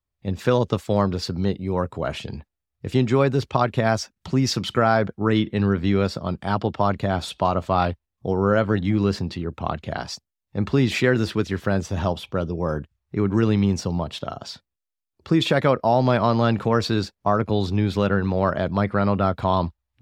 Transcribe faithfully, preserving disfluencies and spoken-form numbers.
and fill out the form to submit your question. If you enjoyed this podcast, please subscribe, rate, and review us on Apple Podcasts, Spotify, or wherever you listen to your podcast. And please share this with your friends to help spread the word. It would really mean so much to us. Please check out all my online courses, articles, newsletter, and more at mike reino dot com.